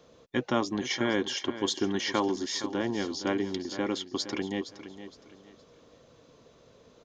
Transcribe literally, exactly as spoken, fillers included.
Это означает, что после начала заседания в зале нельзя распространять